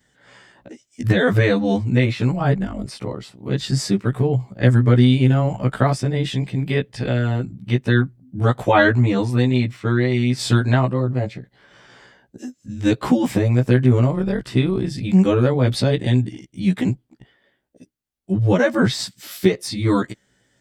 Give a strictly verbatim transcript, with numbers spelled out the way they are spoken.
They're available nationwide now in stores, which is super cool. Everybody, you know, across the nation can get uh, get their required meals they need for a certain outdoor adventure. The cool thing that they're doing over there too is you can go to their website and you can, whatever fits your